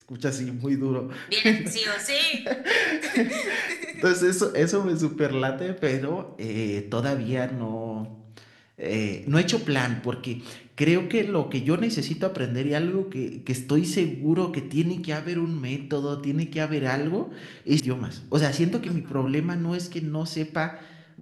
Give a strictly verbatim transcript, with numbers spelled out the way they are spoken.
escucha así muy duro. Viene sí o sí. Entonces eso, eso me superlate, pero eh, todavía no, eh, no he hecho plan porque creo que lo que yo necesito aprender y algo que, que estoy seguro que tiene que haber un método, tiene que haber algo, es idiomas. O sea, siento que mi Ujú. problema no es que no sepa